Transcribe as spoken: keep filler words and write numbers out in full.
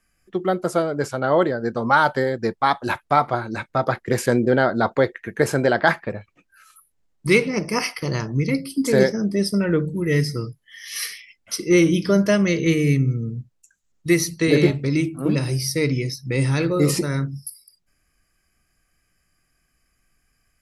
tu planta sa- de zanahoria, de tomate, de pap, las papas, las papas crecen de una, las pues, crecen de la cáscara. De la cáscara, mirá qué Sí, interesante, es una locura eso. Che, eh, y contame, eh, de desde ti. ¿Mm? películas y series, ¿ves algo? Y O si- sea,